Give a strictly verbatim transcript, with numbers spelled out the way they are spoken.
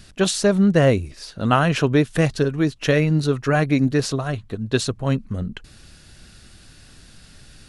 Just seven days, and I shall be fettered with chains of dragging dislike and disappointment.